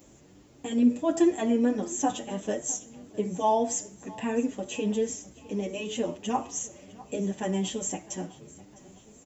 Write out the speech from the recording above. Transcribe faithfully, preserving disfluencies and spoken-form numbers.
an important element of such efforts involves preparing for changes in the nature of jobs in the financial sector